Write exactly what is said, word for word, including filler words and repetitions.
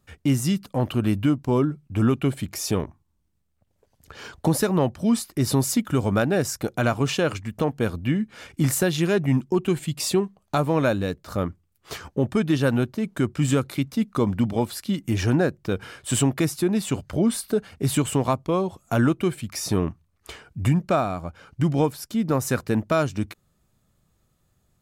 hésite entre les deux pôles de l'autofiction. Concernant Proust et son cycle romanesque à la recherche du temps perdu, il s'agirait d'une autofiction avant la lettre. On peut déjà noter que plusieurs critiques comme Dubrovsky et Genette se sont questionnés sur Proust et sur son rapport à l'autofiction. D'une part, Dubrovsky, dans certaines pages de